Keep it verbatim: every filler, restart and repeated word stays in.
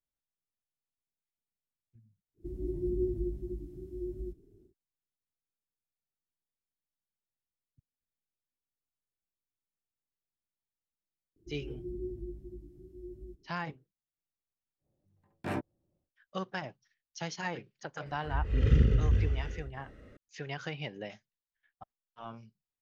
จริงใช่เออแปลกใช่ใช่จะจำได้ละเออฟิลเนี้ยฟิลเนี้ยฟิลเนี้ยเคยเห็นเลยอืม